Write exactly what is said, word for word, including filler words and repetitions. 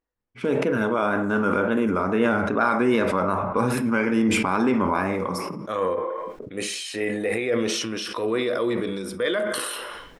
فاكرها بقى ان انا الاغاني العاديه هتبقى عاديه، فانا هحطها في دماغي مش معلمه معايا اصلا. اه، مش اللي هي مش مش قوية قوي بالنسبة لك.